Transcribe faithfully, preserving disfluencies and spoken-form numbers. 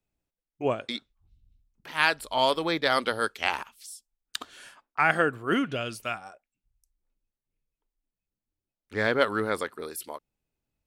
What? He, pads all the way down to her calves. I heard Rue does that. Yeah, I bet Rue has like really small.